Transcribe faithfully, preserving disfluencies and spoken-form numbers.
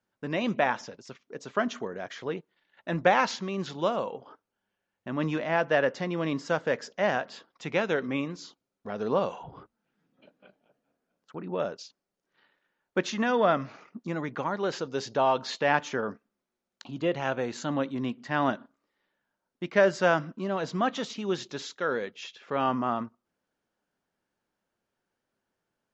The name Basset, it's a, it's a French word actually, and bass means low. And when you add that attenuating suffix et, together it means rather low. That's what he was. But you know, um, you know, regardless of this dog's stature, he did have a somewhat unique talent. Because, uh, you know, as much as he was discouraged from um,